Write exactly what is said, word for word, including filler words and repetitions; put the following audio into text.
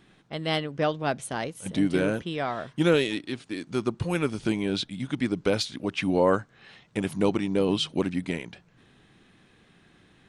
And then build websites. I do and that. Do P R. You know, if the, the the point of the thing is, you could be the best at what you are, and if nobody knows, what have you gained?